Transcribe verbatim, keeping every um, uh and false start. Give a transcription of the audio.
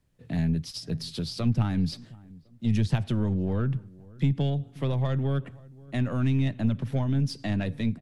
And it's it's just sometimes you just have to reward people for the hard work and earning it and the performance. And I think